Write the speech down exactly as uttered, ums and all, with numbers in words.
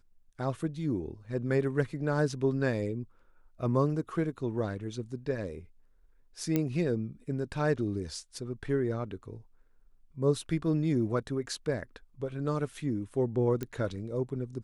Alfred Yule had made a recognizable name among the critical writers of the day. Seeing him in the title lists of a periodical, most people knew what to expect, but not a few forbore the cutting open of the